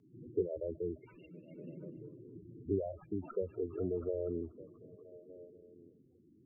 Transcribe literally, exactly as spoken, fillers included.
You know, I don't think the I C stuff is in the zone.